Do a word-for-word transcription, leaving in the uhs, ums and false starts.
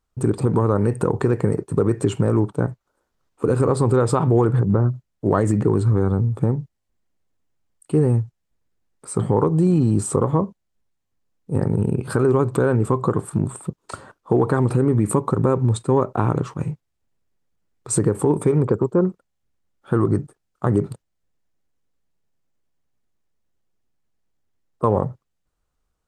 اللي بتحب واحد على النت او كده كانت تبقى بنت شمال وبتاع، في الاخر اصلا طلع صاحبه هو اللي بيحبها وعايز يتجوزها فعلا، فاهم كده يعني. بس الحوارات دي الصراحه يعني خلي الواحد فعلا يفكر في, في هو كأحمد حلمي بيفكر بقى بمستوى اعلى شويه. بس كان فو- فيلم كتوتال حلو جدا، عجبني. طبعا.